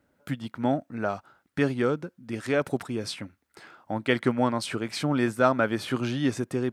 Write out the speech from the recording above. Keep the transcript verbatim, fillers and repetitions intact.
pudiquement la période des réappropriations. En quelques mois d'insurrection, les armes avaient surgi et s'étaient